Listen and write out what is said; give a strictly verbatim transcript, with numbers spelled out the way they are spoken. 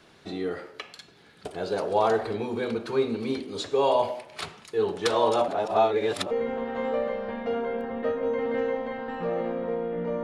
Easier. As that water can move in between the meat and the skull, it'll gel it up. I get